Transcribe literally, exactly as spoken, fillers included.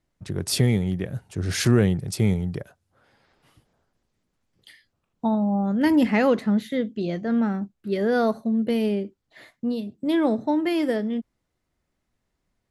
这个轻盈一点，就是湿润一点，轻盈一点。哦，那你还有尝试别的吗？别的烘焙，你那种烘焙的那